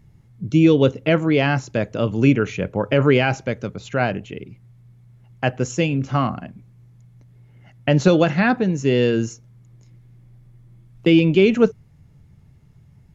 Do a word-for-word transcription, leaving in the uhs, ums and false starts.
deal with every aspect of leadership or every aspect of a strategy at the same time. And so what happens is they engage with